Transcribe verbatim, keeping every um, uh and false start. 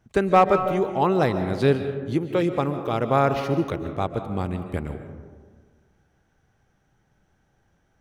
تمہِ باپتھ دِیو آن لاین نظر یم تۄہہِ پنُن کارٕبار شروٗع کرنہٕ باپتھ مانٕنۍ پٮ۪نَو۔